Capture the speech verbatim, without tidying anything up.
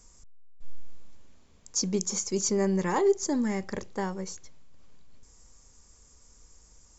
тебе действительно нравится моя картавость